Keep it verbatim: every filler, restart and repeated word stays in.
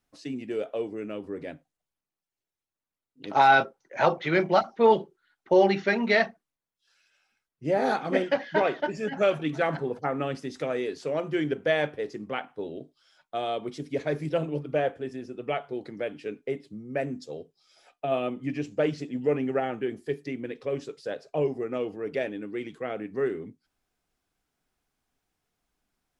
seen you do it over and over again. Uh, helped you in Blackpool, Paulie Finger. Yeah, I mean, right, this is a perfect example of how nice this guy is. So I'm doing the Bear Pit in Blackpool, uh, which if you if you don't know what the Bear Pit is at the Blackpool Convention, it's mental. Um, you're just basically running around doing fifteen minute close-up sets over and over again in a really crowded room.